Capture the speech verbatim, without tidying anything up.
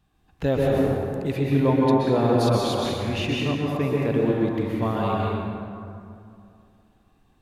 Therefore, if you belong to God's offspring, you should not think that it would be defying